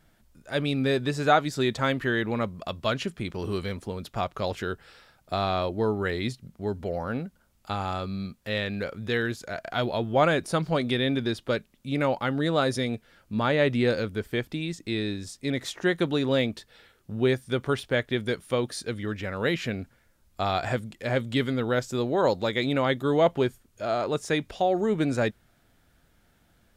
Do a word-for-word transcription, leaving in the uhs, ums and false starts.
I mean, the, this is obviously a time period when a, a bunch of people who have influenced pop culture uh, were raised, were born. Um, and there's, I, I want to at some point get into this, but, you know, I'm realizing my idea of the fifties is inextricably linked with the perspective that folks of your generation uh, have have given the rest of the world. Like, you know, I grew up with, uh, let's say, Paul Rubens' idea.